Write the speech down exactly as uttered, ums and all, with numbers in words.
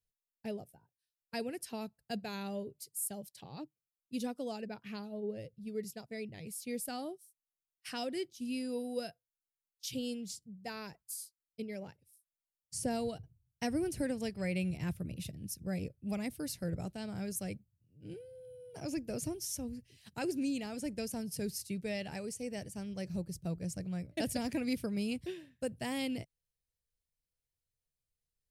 I love that. I want to talk about self-talk. You talk a lot about how you were just not very nice to yourself. How did you change that in your life? So everyone's heard of like writing affirmations, right? When I first heard about them, I was like, mm, I was like, those sound so, I was mean. I was like, those sound so stupid. I always say that it sounded like hocus pocus. Like I'm like, that's not going to be for me. But then